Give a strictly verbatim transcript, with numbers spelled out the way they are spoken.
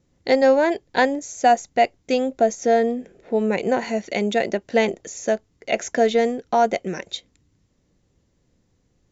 and The one unsuspecting person who might not have enjoyed the planned excursion all that much